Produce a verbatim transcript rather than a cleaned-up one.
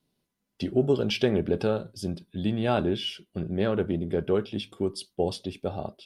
Die oberen Stängelblätter sind linealisch und mehr oder weniger deutlich kurz borstig behaart.